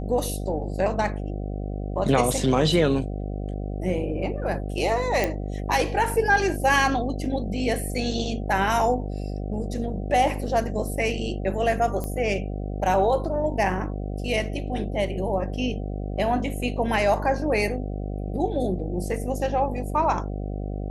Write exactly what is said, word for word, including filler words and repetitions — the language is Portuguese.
gostoso, é o daqui. Pode Nossa, imagino. É, meu, aqui é. Aí, para finalizar, no último dia, assim, tal, no último, perto já de você ir, eu vou levar você para outro lugar, que é tipo o interior aqui, é onde fica o maior cajueiro do mundo. Não sei se você já ouviu falar.